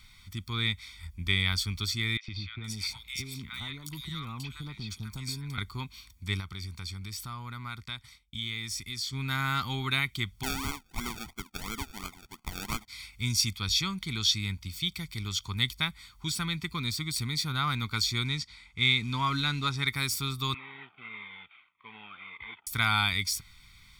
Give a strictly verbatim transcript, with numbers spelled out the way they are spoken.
tipo de, de asuntos y de decisiones. Eh, hay algo que me llama mucho la atención también en el marco de la presentación de esta obra, Marta, y es, es una obra que pone a los espectadores o las espectadoras en situación, que los identifica, que los conecta, justamente con esto que usted mencionaba, en ocasiones eh, no hablando acerca de estos dones eh, como eh, extra, extra